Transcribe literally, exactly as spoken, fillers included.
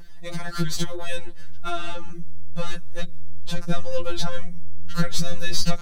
and kind of cruise to a win. Um, but it took them a little bit of time to catch them. They stuck